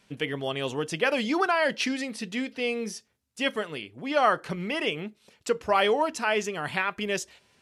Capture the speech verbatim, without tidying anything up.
Figure Millennials, where together you and I are choosing to do things differently. We are committing to prioritizing our happiness